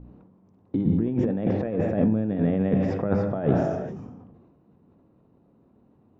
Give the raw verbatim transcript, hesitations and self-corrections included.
It brings an extra excitement and an extra spice.